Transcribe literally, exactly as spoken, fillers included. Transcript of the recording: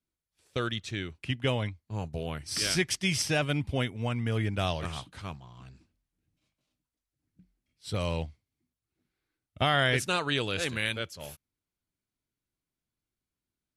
thirty-two. Keep going. Oh, boy. Yeah. sixty-seven point one million dollars. Oh, come on. So, all right. It's not realistic. Hey, man. That's all.